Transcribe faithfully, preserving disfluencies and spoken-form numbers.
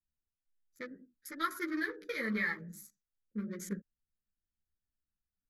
Você, você gosta de ler o quê, aliás? Conversa.